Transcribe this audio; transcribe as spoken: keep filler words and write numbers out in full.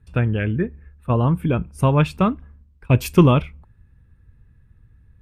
geldi falan filan. Savaştan kaçtılar.